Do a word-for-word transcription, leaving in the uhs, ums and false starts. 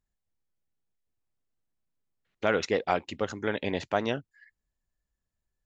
Claro, es que aquí, por ejemplo, en, en España,